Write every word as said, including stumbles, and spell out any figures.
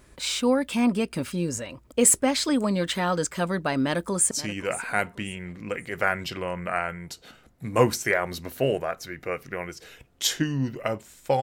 sure can get confusing, especially when your child is covered by medical assistance. That had been like Evangeline and most of the albums before that, to be perfectly honest, to a far